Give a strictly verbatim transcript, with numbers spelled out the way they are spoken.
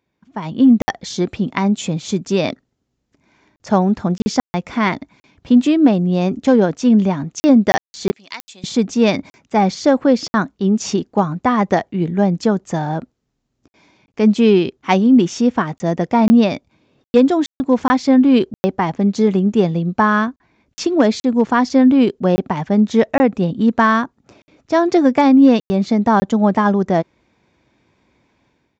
反映的食品安全事件。从统计上来看，平均每年就有近两件的食品安全事件在社会上引起广大的舆论究责。根据海因里希法则的概念，严重事故发生率为 百分之零点零八， 轻微事故发生率为 百分之二点一八。 将这个概念延伸到中国大陆的